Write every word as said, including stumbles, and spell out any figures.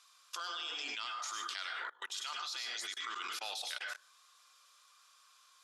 firmly in the not true category, which is not the same as the proven false category.